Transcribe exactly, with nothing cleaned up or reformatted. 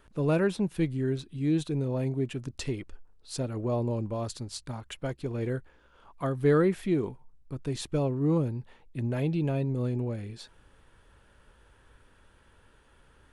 The letters and figures used in the language of the tape, said a well-known Boston stock speculator, are very few, but they spell ruin in ninety-nine million ways.